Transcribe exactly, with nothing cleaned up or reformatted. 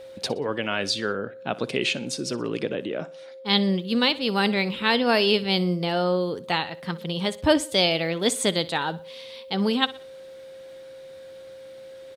to organize your applications is a really good idea. And you might be wondering, how do I even know that a company has posted or listed a job? And we have